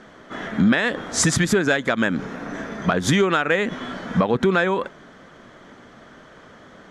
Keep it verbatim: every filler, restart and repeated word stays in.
Mais suspicion est quand même. Bah, on arrêt, bah, retourne à yo.